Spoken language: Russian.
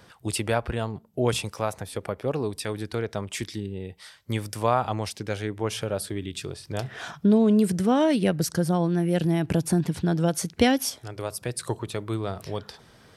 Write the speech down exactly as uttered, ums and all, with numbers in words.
у тебя прям очень классно все поперло, у тебя аудитория там чуть ли не в два, а может и даже и больше раз увеличилась, да? Ну, не в два, я бы сказала, наверное, процентов на двадцать пять. На двадцать пять сколько у тебя было от...